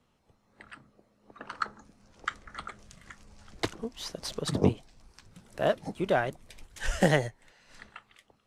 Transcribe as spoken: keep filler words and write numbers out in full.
Oops, that's supposed to be... That, you died.